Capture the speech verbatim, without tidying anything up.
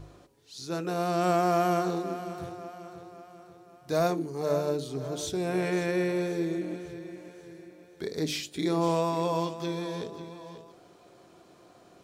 زنند دم از حسین به اشتیاق